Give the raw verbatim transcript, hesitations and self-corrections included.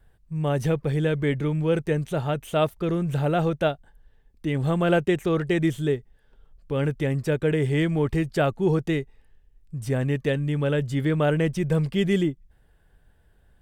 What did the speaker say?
माझ्या पहिल्या बेडरूमवर त्यांचा हात साफ करून झाला होता तेव्हा मला ते चोरटे दिसले, पण त्यांच्याकडे हे मोठे चाकू होते, ज्याने त्यांनी मला जीवे मारण्याची धमकी दिली.